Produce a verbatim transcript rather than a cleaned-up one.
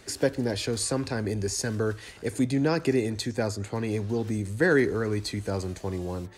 Expecting that show sometime in December. If we do not get it in two thousand twenty, it will be very early two thousand twenty-one.